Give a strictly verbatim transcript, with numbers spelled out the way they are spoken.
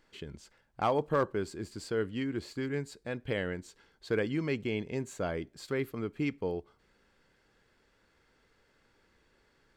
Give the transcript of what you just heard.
Our purpose is to serve you, the students and parents, so that you may gain insight straight from the people